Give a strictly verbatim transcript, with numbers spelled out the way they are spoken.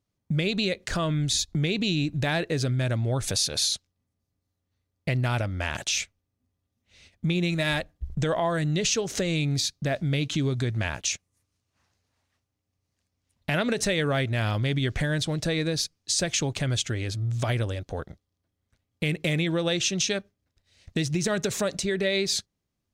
maybe it comes, maybe that is a metamorphosis and not a match. Meaning that there are initial things that make you a good match. And I'm going to tell you right now, maybe your parents won't tell you this, sexual chemistry is vitally important. In any relationship, these, these aren't the frontier days.